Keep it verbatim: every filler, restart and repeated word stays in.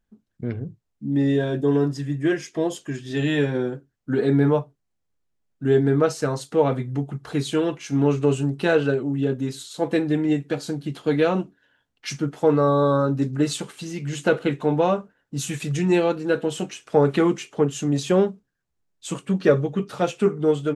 Mhm. Mais euh, dans l'individuel, je pense que je dirais euh, le M M A. Le M M A, c'est un sport avec beaucoup de pression. Tu manges dans une cage où il y a des centaines de milliers de personnes qui te regardent. Tu peux prendre un- des blessures physiques juste après le combat. Il suffit d'une erreur d'inattention, tu te prends un K O, tu te prends une soumission. Surtout qu'il y a beaucoup de trash talk dans ce